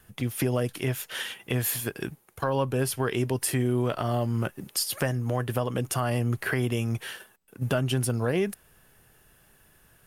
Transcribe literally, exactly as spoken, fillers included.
do you feel like if if Pearl Abyss were able to um, spend more development time creating dungeons and raids?